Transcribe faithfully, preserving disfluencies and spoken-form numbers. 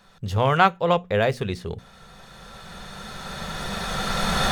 ঝৰ্ণাক অলপ এৰাই চলিছো